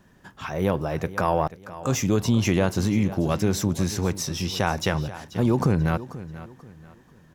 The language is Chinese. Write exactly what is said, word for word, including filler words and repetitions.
还要来得高啊，而许多经济学家则是预估啊，这个数字是会持续下降的，那有可能啊。